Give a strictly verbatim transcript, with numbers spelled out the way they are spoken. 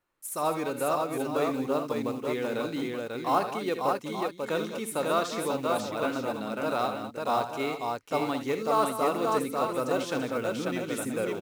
ಸಾವಿರದ ಒಂಬೈನೂರ ತೊಂಬತ್ತೇಳರಲ್ಲಿ ಆಕೆಯ ಪತಿ ಕಲ್ಕಿ ಸದಾಶಿವರ ಮರಣದ ನಂತರ ಆಕೆ ತಮ್ಮ ಎಲ್ಲಾ ಸಾರ್ವಜನಿಕ ಪ್ರದರ್ಶನಗಳನ್ನು ನಿಲ್ಲಿಸಿದರು.